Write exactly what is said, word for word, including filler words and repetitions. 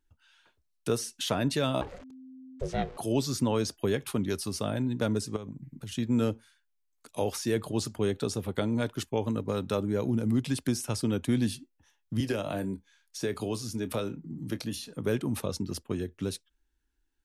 Das scheint ja ein großes neues Projekt von dir zu sein. Wir haben jetzt über verschiedene, auch sehr große Projekte aus der Vergangenheit gesprochen, aber da du ja unermüdlich bist, hast du natürlich wieder ein sehr großes, in dem Fall wirklich weltumfassendes Projekt. Vielleicht